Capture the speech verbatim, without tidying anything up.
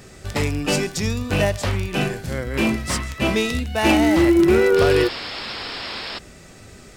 Things you do that really hurts me bad, but it